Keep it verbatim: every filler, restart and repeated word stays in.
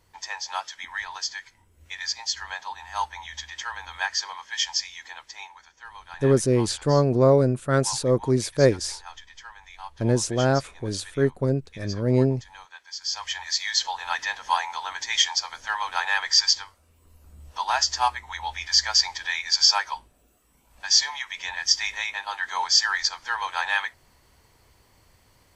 tends not to be realistic. It is instrumental in helping you to determine the maximum efficiency you can obtain with a thermodynamic There was a process. strong glow in Francis Oakley's face, and his laugh was frequent and ringing. To know that this assumption is useful in identifying the limitations of a thermodynamic system. The last topic we will be discussing today is a cycle. Assume you begin at state A and undergo a series of thermodynamic